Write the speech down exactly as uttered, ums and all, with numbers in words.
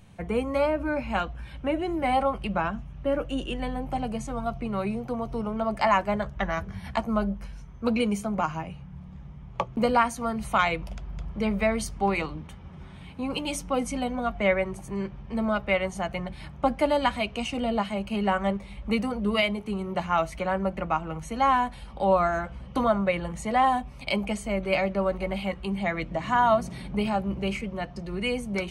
They never help. Maybe merong iba, pero iilan lang talaga sa mga Pinoy yung tumutulong na mag-alaga ng anak at mag maglinis ng bahay. The last one, five. They're very spoiled. Yung ini-spoiled sila ng mga parents, ng mga parents natin, pagka lalaki, kesyo lalaki, kailangan, they don't do anything in the house. Kailangan magtrabaho lang sila, or tumambay lang sila, and kasi they are the one gonna inherit the house, they have, they should not to do this, they